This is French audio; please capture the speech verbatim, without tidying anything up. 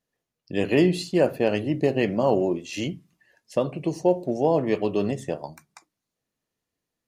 Il réussit à faire libérer Mao Ji sans toutefois pouvoir lui redonner ses rangs.